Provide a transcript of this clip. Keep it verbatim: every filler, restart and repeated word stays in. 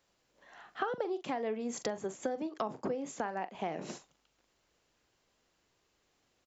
How many calories does a serving of Kueh Salat have?